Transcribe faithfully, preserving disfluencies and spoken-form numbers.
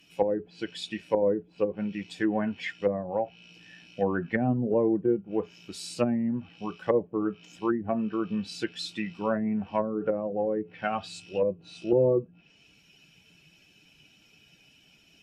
five sixty-five seventy-two inch barrel. We're again loaded with the same recovered three hundred sixty grain hard alloy cast lead slug.